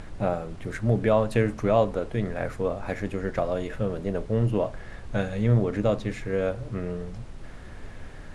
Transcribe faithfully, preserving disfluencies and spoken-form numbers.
呃，就是目标。其实主要的对你来说，还是就是找到一份稳定的工作。呃，因为我知道，其实，嗯。